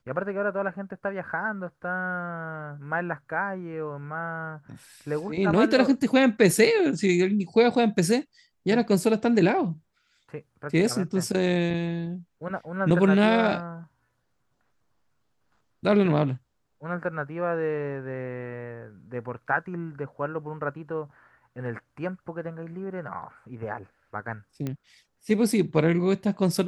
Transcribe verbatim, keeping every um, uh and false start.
Y aparte que ahora toda la gente está viajando, está más en las calles o más... Le Sí, gusta no, y más toda la lo... gente juega en P C. Si alguien juega, juega en P C. Ya Sí, las consolas están de lado. sí, Sí, eso, prácticamente. entonces. Una, una No por nada. alternativa, Habla, no habla. una alternativa de, de, de portátil, de jugarlo por un ratito en el tiempo que tengáis libre, no, ideal, bacán. Sí. Sí, pues sí, por algo estas consolas.